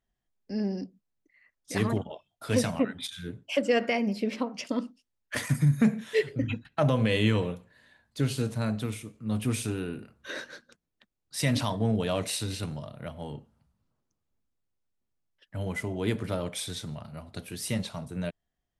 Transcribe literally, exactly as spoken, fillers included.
嗯，然后结果可想而知。他就要带你去嫖娼。那倒没有，就是他就是那就是现场问我要吃什么，然后然后我说我也不知道要吃什么，然后他就现场在那。